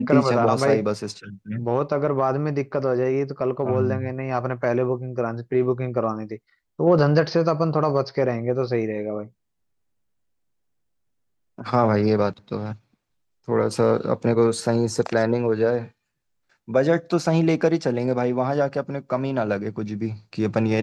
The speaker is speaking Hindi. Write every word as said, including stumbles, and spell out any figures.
कर पीछे बताना बहुत भाई। सारी बसेस चलती हैं। बहुत अगर बाद में दिक्कत हो जाएगी तो कल को बोल हाँ देंगे नहीं आपने पहले बुकिंग करानी प्री बुकिंग करवानी थी, तो वो झंझट से तो अपन थोड़ा बच के रहेंगे तो सही रहेगा भाई। हाँ भाई, ये बात तो है। थोड़ा सा अपने को सही से प्लानिंग हो जाए, बजट तो सही लेकर ही चलेंगे भाई, वहां जाके अपने को कमी ना लगे कुछ भी कि अपन ये